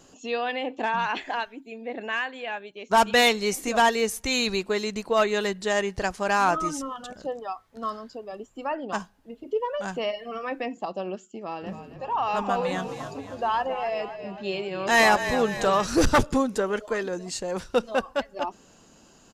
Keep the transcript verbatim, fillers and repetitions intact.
tra abiti invernali e abiti estivi. Vabbè, gli stivali estivi, quelli di cuoio leggeri traforati. No, no, non ce li ho. No, non ce li ho. Gli stivali no. Ah. Effettivamente ah. non ho mai pensato allo stivale. Vale. Però mamma mia, mia, mia. sudare in piedi, non lo so. Eh, appunto, appunto per quello dicevo. No, esatto.